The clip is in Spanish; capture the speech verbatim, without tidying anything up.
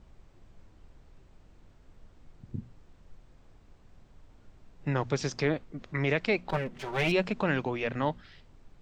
No, pues es que, mira que con, yo veía que con el gobierno